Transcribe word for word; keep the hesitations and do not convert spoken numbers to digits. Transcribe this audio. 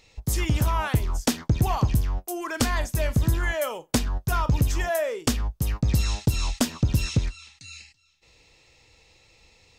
T Hines, what? All the mans them for real. Double J.